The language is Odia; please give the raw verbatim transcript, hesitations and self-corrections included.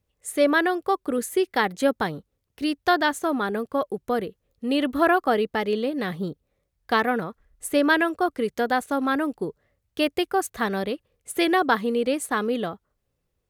ସେମାନଙ୍କ କୃଷିକାର୍ଯ୍ୟ ପାଇଁ କ୍ରୀତଦାସମାନଙ୍କ ଉପରେ ନିର୍ଭର କରିପାରିଲେ ନାହିଁ, କାରଣ ସେମାନଙ୍କ କ୍ରୀତଦାସମାନଙ୍କୁ କେତେକ ସ୍ଥାନରେ ସେନାବାହିନୀରେ ସାମିଲ